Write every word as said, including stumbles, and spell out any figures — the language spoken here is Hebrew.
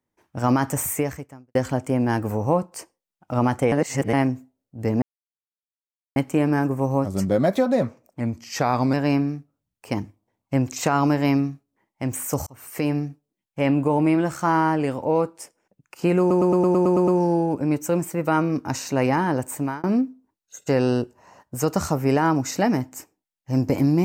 רמת השיח איתם בדרך כלל תהיה מהגבוהות, רמת הילד שלהם באמת תהיה מהגבוהות. אז הם באמת יודעים. הם צ'ארמרים, כן. הם צ'ארמרים, הם סוחפים, הם גורמים לך לראות, כאילו הם יוצרים סביבם אשליה על עצמם, של זאת החבילה המושלמת. הם באמת